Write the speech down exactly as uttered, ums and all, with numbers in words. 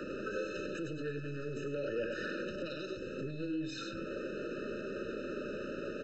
Doesn't really mean an awful lot here. We use